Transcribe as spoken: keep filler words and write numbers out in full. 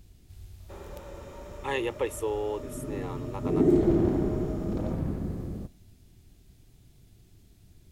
はい、やっぱりそうですね。あの、なかなか